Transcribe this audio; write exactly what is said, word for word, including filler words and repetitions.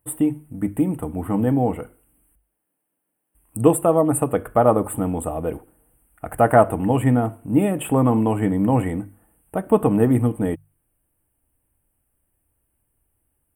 by týmto mužom nemôže. Dostávame sa tak k paradoxnému záveru. Ak takáto množina nie je členom množiny množín, tak potom nevyhnutne